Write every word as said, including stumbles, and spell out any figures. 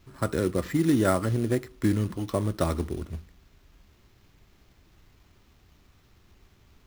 hat er über viele Jahre hinweg Bühnenprogramme dargeboten.